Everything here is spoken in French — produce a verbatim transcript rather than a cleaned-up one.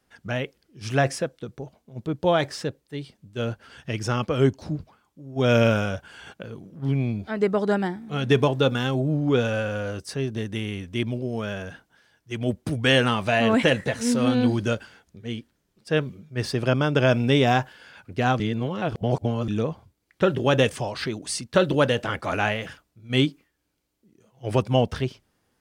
Bien, je ne l'accepte pas. On ne peut pas accepter, de, exemple, un coup ou, euh, ou une, un débordement. Un débordement ou euh, tu sais, des, des, des mots euh, des mots poubelles envers oui. telle personne. Mm-hmm. ou de, mais, mais c'est vraiment de ramener à, regarde, les Noirs, bon, là, tu as le droit d'être fâché aussi, tu as le droit d'être en colère, mais on va te montrer